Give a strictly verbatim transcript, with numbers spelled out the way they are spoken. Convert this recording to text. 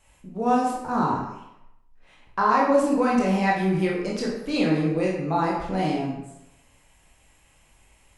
Was I? I wasn't going to have you here interfering with my plans.